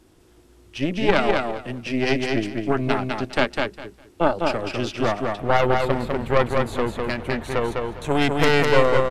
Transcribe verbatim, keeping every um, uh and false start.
G B L and G H B were not detected. All charges dropped. Why would someone put drugs in soap, can't drink soap? To repay the